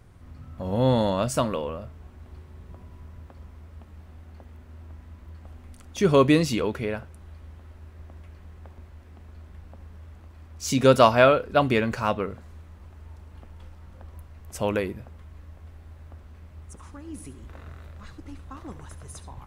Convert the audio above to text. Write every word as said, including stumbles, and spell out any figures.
哦，要上楼了。去河边洗 OK 啦。洗个澡还要让别人 cover， 超累的。